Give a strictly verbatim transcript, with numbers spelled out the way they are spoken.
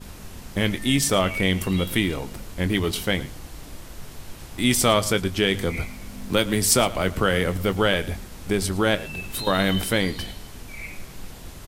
And Esau came from the field, and he was faint. Esau said to Jacob, Let me sup, I pray, of the red, this red, for I am faint.